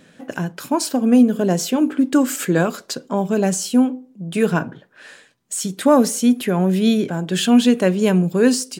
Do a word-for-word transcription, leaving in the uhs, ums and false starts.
à transformer une relation plutôt flirt en relation durable. Si toi aussi tu as envie de changer ta vie amoureuse, tu